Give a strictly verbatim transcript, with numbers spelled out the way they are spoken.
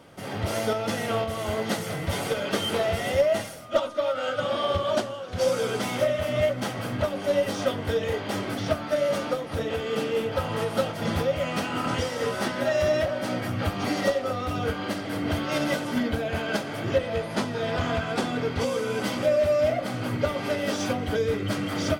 Chanter,